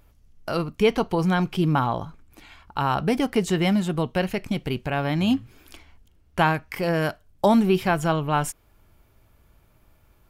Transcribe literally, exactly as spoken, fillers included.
tieto poznámky mal. A Beďo, keďže vieme, že bol perfektne pripravený, tak on vychádzal vlastne